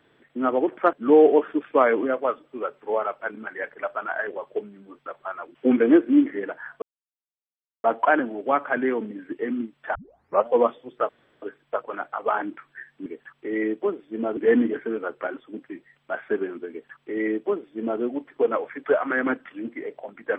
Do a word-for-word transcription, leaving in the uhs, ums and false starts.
ingaba ukuthi lo osuswayo uyakwazi ukuzadraw lapha imali yakhe lapha ayikwa community lapha kumbe ngezinye indlela baqale ngokwakha leyo mizi emitsha lapho basusa khona abantu eh kuzima ngeni ke sebezaqalisa ukuthi basebenze ke eh kuzima ke ukuthi khona ufice ama drink e computer